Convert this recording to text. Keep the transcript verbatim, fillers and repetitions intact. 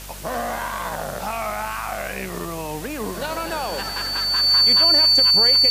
No, no, no. You don't have to break it.